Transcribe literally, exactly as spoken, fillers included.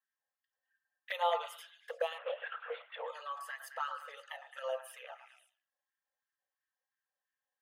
In August, the band went on a Dream Tour alongside Spinefield and Valencia.